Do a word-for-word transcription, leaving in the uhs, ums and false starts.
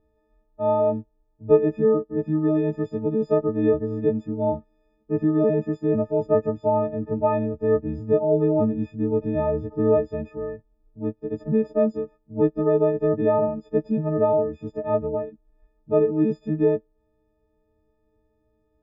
Um, but if you're, if you're really interested, we'll do a separate video because it's getting too long. If you're really interested in a full spectrum sonnet and combining with therapies, the only one that you should be looking at is the Clear Light Sanctuary. With the, it's going to be expensive. With the red light therapy add-ons, fifteen hundred dollars just to add the light. But at least you get